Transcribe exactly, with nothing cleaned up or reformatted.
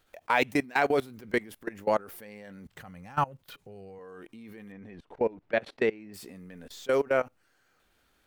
I didn't. I wasn't the biggest Bridgewater fan coming out, or even in his quote best days in Minnesota.